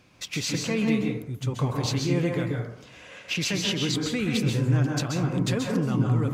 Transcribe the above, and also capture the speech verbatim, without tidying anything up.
Cicady, who took office a year ago. She said she was pleased that in that time the total number of